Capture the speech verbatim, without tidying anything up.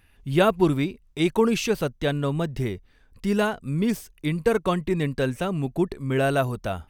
यापूर्वी एकोणीसशे सत्त्याण्णऊ मध्ये तिला मिस इंटरकॉन्टिनेंटलचा मुकुट मिळाला होता.